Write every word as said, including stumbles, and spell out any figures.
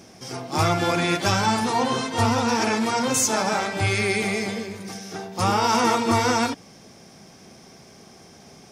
Amore dano armasani aman